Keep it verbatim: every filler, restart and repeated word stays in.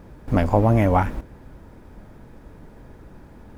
หมายความว่าไงวะ